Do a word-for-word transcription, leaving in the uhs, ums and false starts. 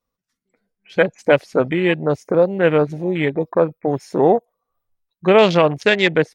Przedstaw sobie jednostronny rozwój jego korpusu, grożące niebezpieczeństwo